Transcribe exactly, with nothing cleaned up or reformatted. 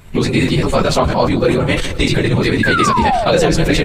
Closing तेजी है तो फर्दर स्टॉक में और भी ऊपर की ओर में तेजी कंटिन्यू होती हुई दिखाई दे सकती है। अगर सर्विस में फ्रेश